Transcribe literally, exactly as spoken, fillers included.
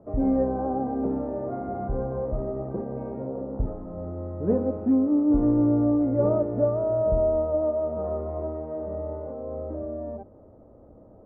Lead me to your door.